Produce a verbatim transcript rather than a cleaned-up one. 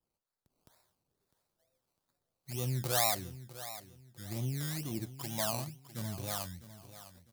என்றால் வெந்நீர் இருக்குமா என்றான்.